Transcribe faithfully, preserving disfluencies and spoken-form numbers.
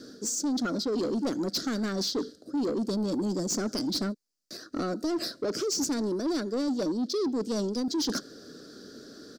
现场的时候有一两个刹那是会有一点点那个小感伤。呃，但是我看是想你们两个要演绎这部电影，应该就是